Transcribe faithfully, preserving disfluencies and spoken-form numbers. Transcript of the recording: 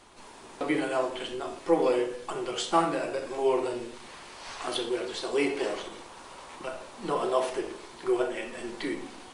Being an electrician, I probably understand it a bit more than, as it were, just a lay person, but not enough to go into it and do.